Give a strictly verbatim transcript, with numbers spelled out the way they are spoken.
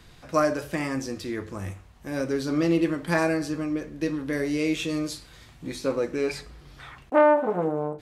Apply the fans into your playing. Uh, there's a many different patterns, different different variations. Do stuff like this.